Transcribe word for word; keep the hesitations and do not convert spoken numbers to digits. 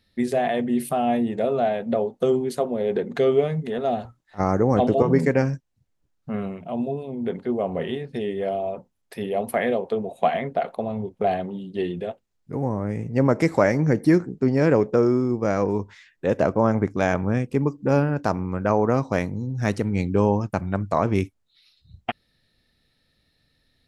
visa em bê năm gì đó là đầu tư xong rồi định cư á, nghĩa là À đúng rồi, ông tôi có biết cái muốn đó. ừ, ông muốn định cư vào Mỹ thì ờ, thì ông phải đầu tư một khoản tạo công ăn việc làm gì gì đó. Đúng rồi, nhưng mà cái khoản hồi trước tôi nhớ đầu tư vào để tạo công ăn việc làm ấy, cái mức đó nó tầm đâu đó khoảng hai trăm ngàn đô, tầm năm tỏi Việt.